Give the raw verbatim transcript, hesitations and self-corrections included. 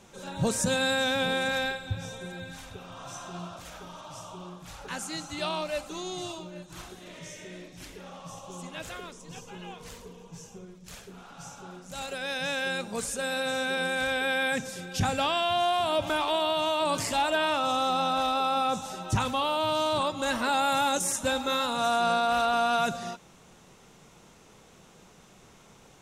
حسین از این دیار دور سینه زنو سینه زنو سر حسین کلام آخرم تمام هست من